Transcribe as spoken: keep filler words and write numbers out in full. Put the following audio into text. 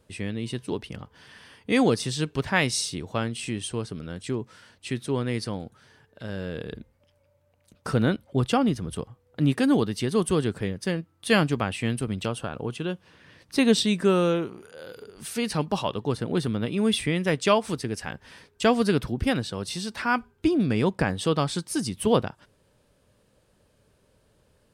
学院的一些作品啊，因为我其实不太喜欢去说什么呢，就去做那种呃，可能我教你怎么做，你跟着我的节奏做就可以了，这这样就把学员作品教出来了。我觉得这个是一个呃非常不好的过程。为什么呢？因为学员在交付这个产交付这个图片的时候，其实他并没有感受到是自己做的。